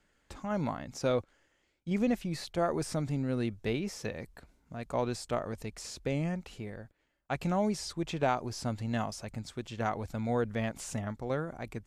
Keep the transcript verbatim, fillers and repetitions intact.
timeline. So even if you start with something really basic, like I'll just start with expand here, I can always switch it out with something else. I can switch it out with a more advanced sampler. I could